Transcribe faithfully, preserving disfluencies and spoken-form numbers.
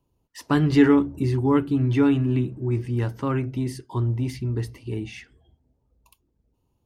Spanghero is working jointly with the authorities on this investigation.